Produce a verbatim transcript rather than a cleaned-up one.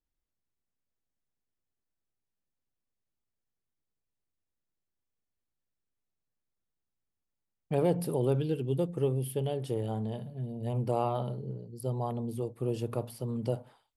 Evet, olabilir. Bu da profesyonelce yani, e, hem daha e, zamanımızı o proje kapsamında